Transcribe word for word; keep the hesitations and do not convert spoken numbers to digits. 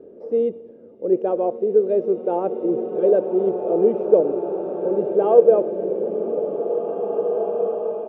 sieht. Und ich glaube, auch dieses Resultat ist relativ ernüchternd. Und ich glaube, auf